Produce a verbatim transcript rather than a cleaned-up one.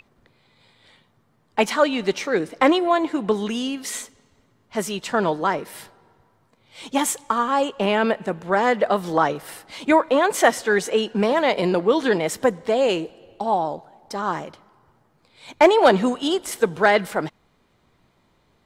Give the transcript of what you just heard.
I tell you the truth, anyone who believes has eternal life. Yes, I am the bread of life. Your ancestors ate manna in the wilderness, but they all died. Anyone who eats the bread from